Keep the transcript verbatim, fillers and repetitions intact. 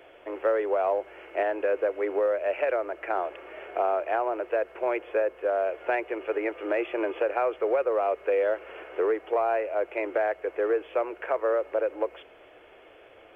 very well, and uh, that we were ahead on the count. Uh, Alan at that point said, uh, thanked him for the information and said, how's the weather out there? The reply uh, came back that there is some cover, but it looks